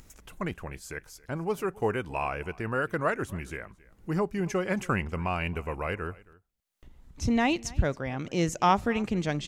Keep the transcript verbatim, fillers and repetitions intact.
sixth, twenty twenty-six, and was recorded live at the American Writers Museum. We hope you enjoy entering the mind of a writer. Tonight's program is offered in conjunction